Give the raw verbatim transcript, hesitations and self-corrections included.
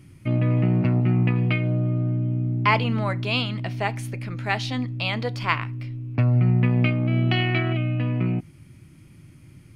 Adding more gain affects the compression and attack.